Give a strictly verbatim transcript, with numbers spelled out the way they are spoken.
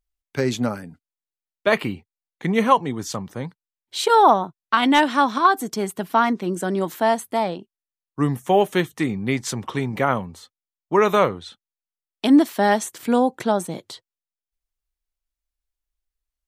Page nine. Becky, can you help me with something? Sure. I know how hard it is to find things on your first day. Room four fifteen needs some clean gowns. Where are those? In the first floor closet.